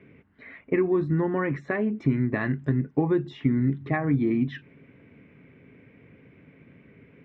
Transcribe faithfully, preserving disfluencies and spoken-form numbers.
It was no more exciting than an overtuned carriage